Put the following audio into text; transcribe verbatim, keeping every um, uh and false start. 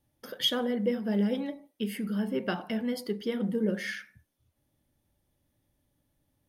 Charles-Albert Wallein et fut gravé par Ernest-Pierre Deloche.